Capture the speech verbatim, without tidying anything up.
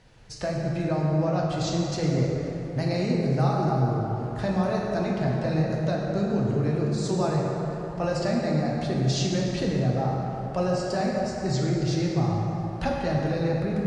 စတိုင်ပြည်တော်မူဝါဒဖြစ်ရှင်းချက်ရဲ့နိုင်ငံရေးအလားအလာကိုခိုင်မာတဲ့တဏှိထံပြန်လည်အသက်သွင်းဖို့လိုတယ်လို့ဆိုပါတယ်ပါလက်စတိုင်းနိုင်ငံအဖြစ်မရှိဘဲဖြစ်နေတာကပါလက်စတိုင်း Israel အရေးမှာထပ်ပြန်တလဲလဲပြည်